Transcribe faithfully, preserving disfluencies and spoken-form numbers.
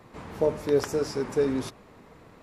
Pop Fiesta setenta y